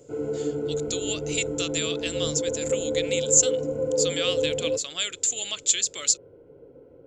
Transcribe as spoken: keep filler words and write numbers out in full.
Och då hittade jag en man som heter Roger Nilsson, som jag aldrig hört talas om. Han gjorde två matcher i Spurs.